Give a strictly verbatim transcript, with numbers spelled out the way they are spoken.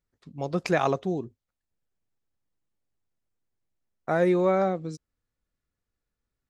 مضت لي على طول. ايوه.